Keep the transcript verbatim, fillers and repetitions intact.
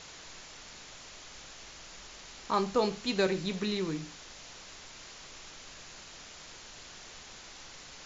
Антон пидор ебливый.